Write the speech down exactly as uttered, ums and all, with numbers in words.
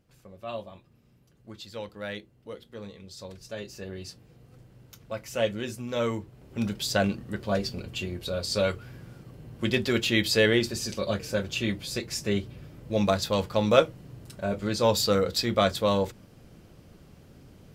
from a valve amp, which is all great, works brilliant in the solid state series. Like I say, there is no one hundred percent replacement of tubes there, so we did do a tube series. This is, like I said, a tube sixty one by twelve combo. Uh, there is also a two by twelve